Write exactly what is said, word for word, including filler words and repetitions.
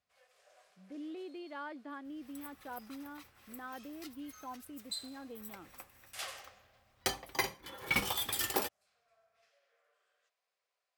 दिल्ली दी राजधानी दियां चाबियां नादेर गी सौंपी दित्तियां गेइयां।